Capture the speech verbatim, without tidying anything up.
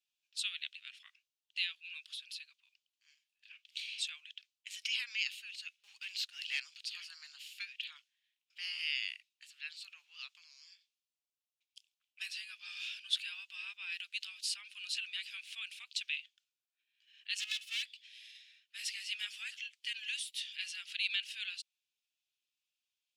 så vil jeg blive valgt fra. Det er jeg hundrede procent sikker på. Ja, sørgeligt. Altså det her med at føle sig uønsket i landet, på trods af, at man er født her, hvad, altså hvordan står du overhovedet op om morgenen? Man tænker bare, nu skal jeg op og arbejde og bidrage til samfundet, selvom jeg kan få en fuck tilbage. Altså man får ikke, hvad skal jeg sige, man får ikke den lyst, altså fordi man føler